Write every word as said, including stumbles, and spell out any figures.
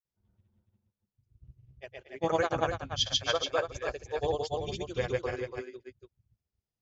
Errekorra horretan saski bat izateko bost minutu behar ditu.